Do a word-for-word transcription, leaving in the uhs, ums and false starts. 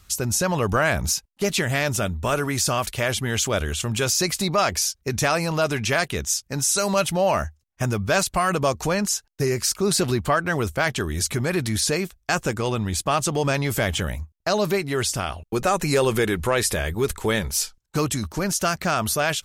than similar brands. Get your hands on buttery soft cashmere sweaters from just sixty bucks, Italian leather jackets, and so much more. And the best part about Quince, they exclusively partner with factories committed to safe, ethical, and responsible manufacturing. Elevate your style without the elevated price tag with Quince. Go to quince.com slash